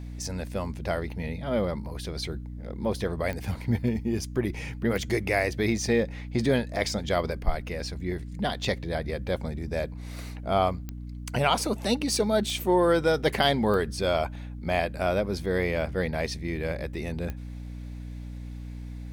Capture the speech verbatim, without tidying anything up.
is in the film photography community. I mean, most of us are, uh, most everybody in the film community is pretty pretty much good guys, but he's uh, he's doing an excellent job with that podcast. So if you've not checked it out yet, definitely do that. Um, and also, thank you so much for the, the kind words, uh, Matt. Uh, that was very, uh, very nice of you to, at the end of